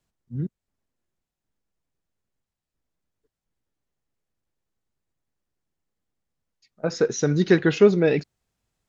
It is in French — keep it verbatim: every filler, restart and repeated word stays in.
Mhm. Ah, ça, ça me dit quelque chose, mais